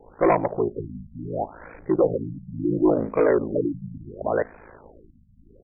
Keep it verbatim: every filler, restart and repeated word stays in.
ก็ลองมาคุยกันที่จะเห็นยิ่งยุ่งก็เลยไม่ได้หัวอะไร